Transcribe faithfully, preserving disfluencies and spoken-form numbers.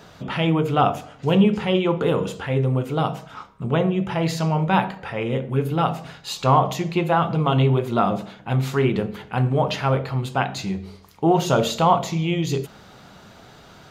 Pay with love. When you pay your bills, pay them with love. When you pay someone back, pay it with love. Start to give out the money with love and freedom and watch how it comes back to you. Also, start to use it